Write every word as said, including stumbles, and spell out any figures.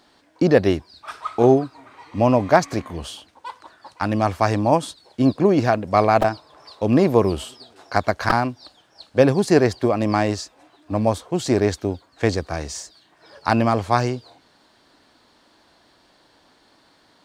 Idade ou monogastricus. Animal famoso inclui a balada omnívoros, katakan, bele husi restu animais, nomos husi restu vegetais. Animal fahi